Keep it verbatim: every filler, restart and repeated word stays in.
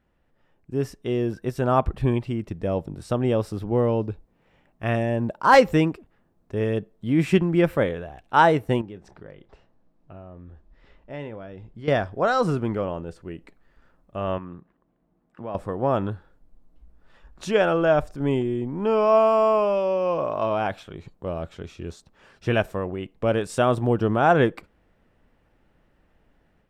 This is, it's an opportunity to delve into somebody else's world. And I think that you shouldn't be afraid of that. I think it's great. Um, anyway, yeah, what else has been going on this week? Um, well, for one, Jenna left me. No. Oh, actually, well, actually, she just, she left for a week. But it sounds more dramatic